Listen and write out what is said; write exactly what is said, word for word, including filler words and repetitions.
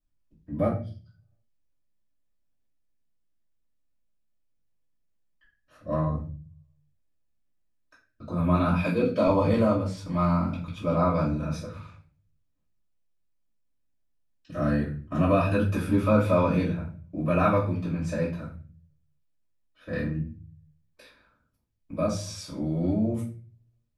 بس. اه، كنا ما انا حضرت اوائلها بس ما كنتش بلعبها للاسف. ايوه، انا بقى حضرت فري فاير في اوائلها وبلعبها كنت من ساعتها. فاهمني. بس و